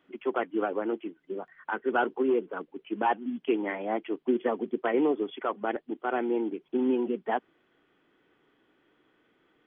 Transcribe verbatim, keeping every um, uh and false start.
chokwadi vanochiziva, asi vari kuedza kuti vabike nyaya yacho kuitira kuti painozosvika kuparamende inenge dza